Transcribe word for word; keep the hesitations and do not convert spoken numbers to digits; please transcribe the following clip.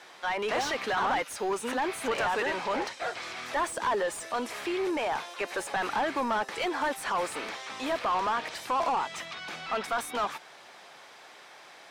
Reiniger, Wäscheklammer, Arbeitshosen, Futter für den Hund. Das alles und viel mehr gibt es beim Algomarkt in Holzhausen. Ihr Baumarkt vor Ort. Und was noch